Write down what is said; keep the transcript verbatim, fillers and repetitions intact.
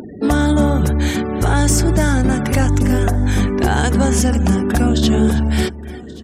Malo pasuda na kratka, ta dwa srna krocia.